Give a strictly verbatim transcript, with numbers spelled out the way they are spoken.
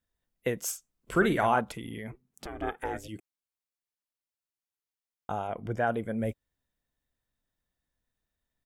it's pretty odd to you to do it as you uh, without even making